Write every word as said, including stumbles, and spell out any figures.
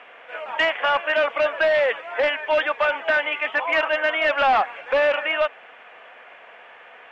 Deja hacer al francés, el Pollo Pantani que se pierde en la niebla, perdido.